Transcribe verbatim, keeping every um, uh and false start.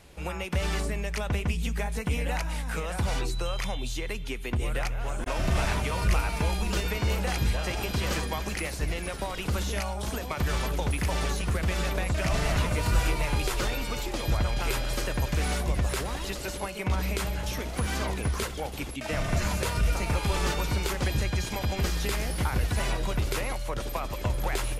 When they bang us in the club, baby, you got to get up. Cause homies, thug homies, yeah, they giving it up. Low life, yo life, boy, we living it up. Taking chances while we dancing in the party for show. Slip my girl a forty-four when she crept in the back door. Chickens looking at me strange, but you know I don't care. Step up in the club, just a swank in my hair. Trick, quick talking, quick walk if you down with this. Take a bullet with some grip and take the smoke on the jet. Out of town, put it down for the father of rap.